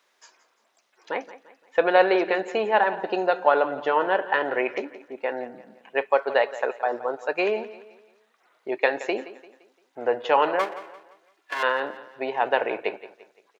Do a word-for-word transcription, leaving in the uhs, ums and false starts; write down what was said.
right? Similarly, you can see here I am picking the column genre and rating. You can refer to the Excel file once again. You can see the genre and we have the rating.